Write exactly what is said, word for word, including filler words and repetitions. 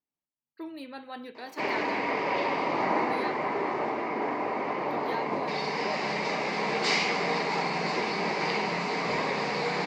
พรุ่งนี้มันวันหยุดราชการนะเนี่ยหยุดยาวด้วย